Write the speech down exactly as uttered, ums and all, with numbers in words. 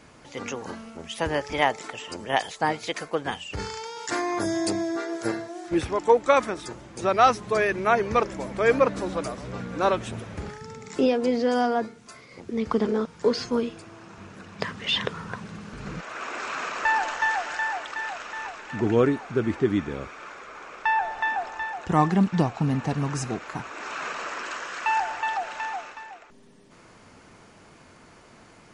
Te čuva. Šta da ti radi, kažem, stavit će kako znaš. Mi smo kao u kafesu. Za nas to je najmrtvo. To je mrtvo za nas, naročito. I ja bih željela neko da me usvoji. Da bih željela. Govori da bih te video. Program dokumentarnog zvuka.